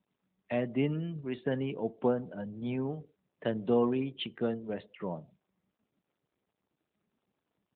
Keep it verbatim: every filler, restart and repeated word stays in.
Adin recently opened a new tandoori chicken restaurant.